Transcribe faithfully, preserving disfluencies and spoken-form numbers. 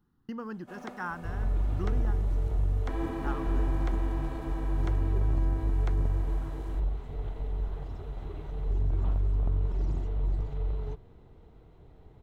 นี่มันมันหยุดราชการนะรู้หรือยังดาว